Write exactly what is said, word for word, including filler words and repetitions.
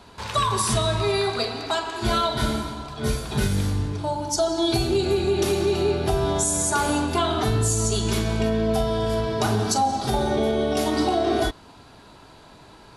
江水永不休，淘盡了世間事，混作滔滔。